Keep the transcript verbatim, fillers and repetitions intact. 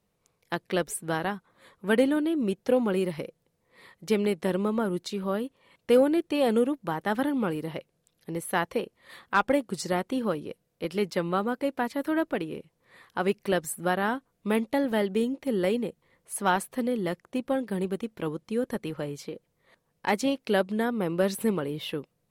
આ ક્લબ્સ દ્વારા વડીલોને મિત્રો મળી રહે, જેમને ધર્મમાં રુચિ હોય તેઓને તે અનુરૂપ વાતાવરણ મળી રહે, અને સાથે આપણે ગુજરાતી હોઈએ એટલે જમવામાં કંઈ પાછા થોડા પડીએ. આવી ક્લબ્સ દ્વારા મેન્ટલ વેલબિંગથી લઈને સ્વાસ્થ્યને લગતી પણ ઘણી બધી પ્રવૃત્તિઓ થતી હોય છે. આજે ક્લબના મેમ્બર્સને મળીશું.